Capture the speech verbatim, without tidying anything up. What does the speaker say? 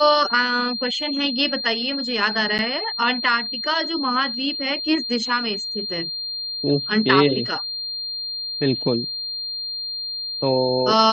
Question है, ये बताइए, मुझे याद आ रहा है, अंटार्कटिका जो महाद्वीप है किस दिशा में स्थित है? ओके। अंटार्कटिका। बिल्कुल। तो